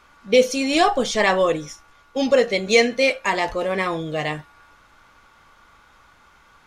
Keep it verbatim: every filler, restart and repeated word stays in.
Decidió apoyar a Boris, un pretendiente a la corona húngara.